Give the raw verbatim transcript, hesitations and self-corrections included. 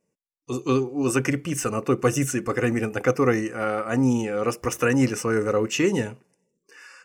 закрепиться на той позиции, по крайней мере, на которой э, они распространили свое вероучение,